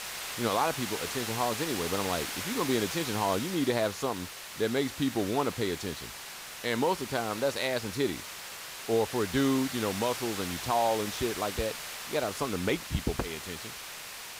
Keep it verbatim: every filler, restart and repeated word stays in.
you know, a lot of people attention hogs anyway, but I'm like, if you're going to be an attention hog, you need to have something that makes people want to pay attention. And most of the time, that's ass and titties. Or for a dude, you know, muscles and you tall and shit like that, you got to have something to make people pay attention.